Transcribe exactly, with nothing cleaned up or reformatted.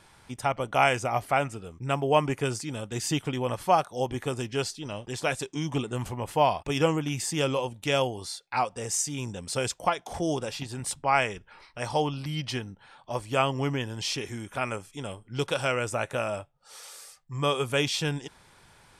type of guys that are fans of them. Number one, because, you know, they secretly want to fuck, or because they just, you know, they just like to oogle at them from afar. But you don't really see a lot of girls out there seeing them. So it's quite cool that she's inspired a whole legion of young women and shit who kind of, you know, look at her as like a motivation.